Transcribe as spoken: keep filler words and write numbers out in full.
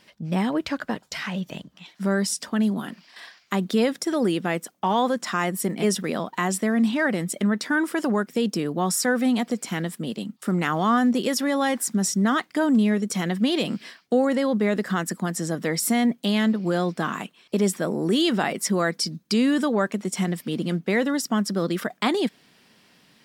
Now we talk about tithing. Verse twenty-one. I give to the Levites all the tithes in Israel as their inheritance in return for the work they do while serving at the tent of meeting. From now on, the Israelites must not go near the tent of meeting, or they will bear the consequences of their sin and will die. It is the Levites who are to do the work at the tent of meeting and bear the responsibility for any